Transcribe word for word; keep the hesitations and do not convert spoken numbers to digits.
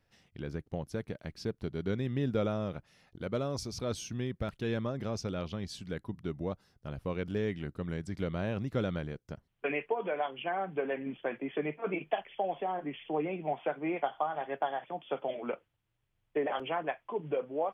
Et la Z E C Pontiac accepte de donner mille dollars. La balance sera assumée par Cayamant grâz à l'argent issu de la coupe de bois dans la forêt de l'Aigle, comme l'indique le maire Nicolas Mallette. Ce n'est pas de l'argent de la municipalité. Ce n'est pas des taxes foncières des citoyens qui vont servir à faire la réparation de ce pont-là. C'est l'argent de la coupe de bois